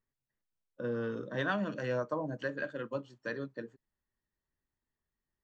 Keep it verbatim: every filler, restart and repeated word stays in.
آه، اي نعم، هي طبعا هتلاقي في الاخر البادجت تقريبا كلفت